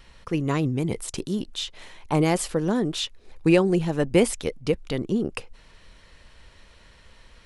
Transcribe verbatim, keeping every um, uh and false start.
nine minutes to each, and as for lunch, we only have a biscuit dipped in ink.